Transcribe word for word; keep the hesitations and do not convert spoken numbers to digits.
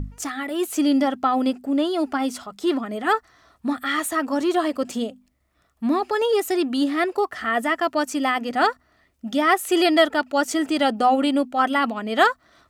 चाँडै सिलिन्डर पाउने कुनै उपाय छ कि भनेर म आशा गरिरहेको थिएँ। म पनि यसरी बिहानको खाजाका पछि लागेर ग्यास सिलिन्डरका पछिल्तिर दौडिनु पर्ला भनेर